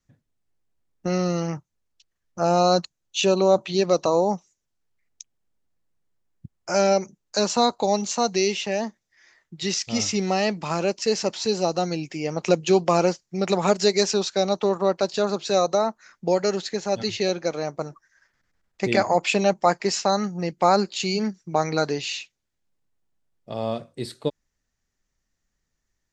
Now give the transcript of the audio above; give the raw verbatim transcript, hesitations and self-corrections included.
हम्म। आ, चलो आप ये बताओ। आ, ऐसा कौन सा देश है जिसकी हाँ। सीमाएं भारत से सबसे ज्यादा मिलती है, मतलब जो भारत, मतलब हर जगह से उसका ना थोड़ा थोड़ा टच है और सबसे ज्यादा बॉर्डर उसके साथ ही हाँ, शेयर कर रहे हैं अपन। ठीक है, ठीक है। ऑप्शन है पाकिस्तान, नेपाल, चीन, बांग्लादेश। आ, इसको